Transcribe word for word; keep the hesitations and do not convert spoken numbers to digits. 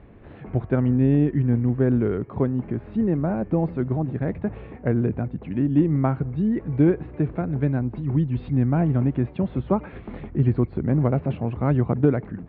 Pour terminer, une nouvelle chronique cinéma dans ce grand direct. Elle est intitulée Les Mardis de Stéphane Venanzi. Oui, du cinéma, il en est question ce soir. Et les autres semaines, voilà, ça changera, il y aura de la culture.